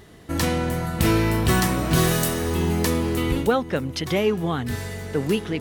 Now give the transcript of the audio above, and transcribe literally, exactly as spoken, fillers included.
Welcome to Day One, the weekly